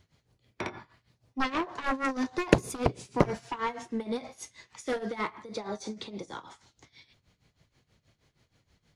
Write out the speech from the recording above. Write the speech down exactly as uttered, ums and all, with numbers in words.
Now I will let that sit for five minutes so that the gelatin can dissolve.